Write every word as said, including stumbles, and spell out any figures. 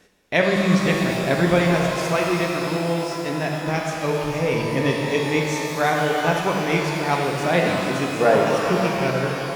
everything's different. Everybody has slightly different rules, and that that's okay. And it, it makes Gravel, that's what makes Gravel exciting, is it's, right. it's cookie cutter.